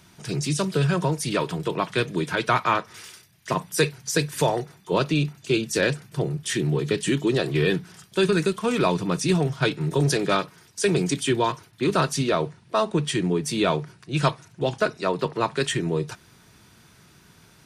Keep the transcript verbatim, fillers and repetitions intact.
停止針對香港自由同獨立嘅媒體打壓，立即釋放嗰一啲記者同傳媒嘅主管人員，對佢哋嘅拘留同埋指控係唔公正㗎。聲明接住話，表達自由包括傳媒自由以及獲得由獨立嘅傳媒